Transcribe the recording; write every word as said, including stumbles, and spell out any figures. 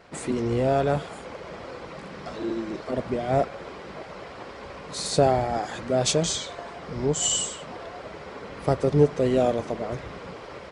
في نيالا الأربعاء الساعة إحدى عشر ونص. فاتتني الطيارة طبعا.